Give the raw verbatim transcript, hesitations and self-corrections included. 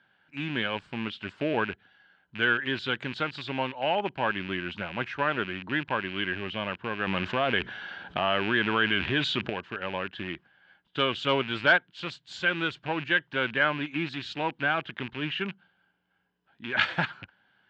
email from Mister Ford, there is a consensus among all the party leaders now. Mike Schreiner, the Green Party leader who was on our program on Friday, uh, reiterated his support for L R T. So, so does that just send this project uh, down the easy slope now to completion? Yeah.